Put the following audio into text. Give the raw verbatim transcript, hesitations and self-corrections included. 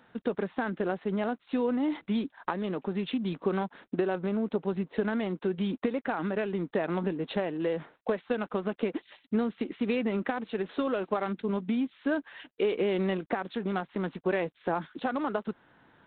molto pressante la segnalazione di, almeno così ci dicono, dell'avvenuto posizionamento di telecamere all'interno delle celle. Questa è una cosa che non si, si vede in carcere solo al quarantuno bis e, e nel carcere di massima sicurezza. Ci hanno mandato